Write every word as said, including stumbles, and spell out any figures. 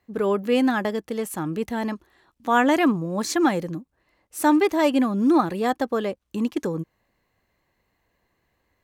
Broadway നാടകത്തിലെ സംവിധാനം വളരെ മോശമായിരുന്നു. സംവിധായകന് ഒന്നും അറിയാത്ത പോലെ എനിക്ക് തോന്നി.